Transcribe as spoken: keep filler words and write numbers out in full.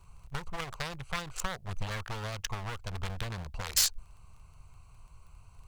Both were inclined to find fault with the archaeological work that had been done in the place.